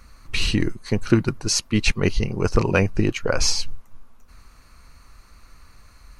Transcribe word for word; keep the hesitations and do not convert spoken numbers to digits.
Pugh concluded the speech-making with a lengthy address.